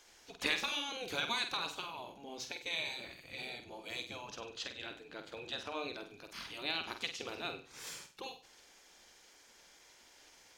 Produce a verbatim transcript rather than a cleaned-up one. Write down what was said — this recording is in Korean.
대선 결과에 따라서 뭐 세계의 뭐 외교 정책이라든가 경제 상황이라든가 다 영향을 받겠지만은 또